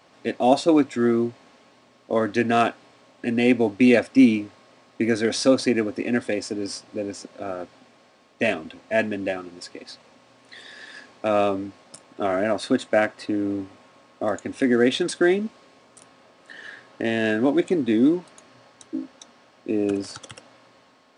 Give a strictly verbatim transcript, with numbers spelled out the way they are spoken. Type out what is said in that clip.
It also withdrew or did not enable B F D because they're associated with the interface that is that is uh, downed, admin down in this case. Um, all right, I'll switch back to our configuration screen, and what we can do is